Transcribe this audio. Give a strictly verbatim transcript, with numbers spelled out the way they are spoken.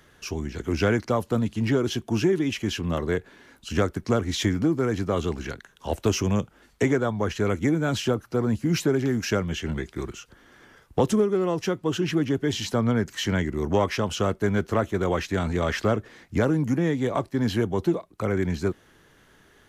soğuyacak. Özellikle haftanın ikinci yarısı kuzey ve iç kesimlerde sıcaklıklar hissedilir derecede azalacak. Hafta sonu Ege'den başlayarak yeniden sıcaklıkların iki üç derece yükselmesini bekliyoruz. Batı bölgeler alçak basınç ve cephe sistemlerinin etkisine giriyor. Bu akşam saatlerinde Trakya'da başlayan yağışlar yarın Güney Ege, Akdeniz ve Batı Karadeniz'de